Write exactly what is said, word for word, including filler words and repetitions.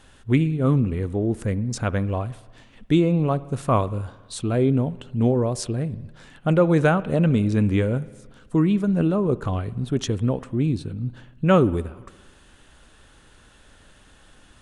We only of all things having life, being like the Father, slay not, nor are slain, and are without enemies in the earth, for even the lower kinds, which have not reason, know without